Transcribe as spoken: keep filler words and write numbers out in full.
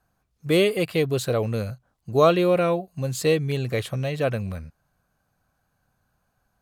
बे एखे बोसोरावनो ग्वालियरआव मोनसे मिल गायसननाय जादोंमोन।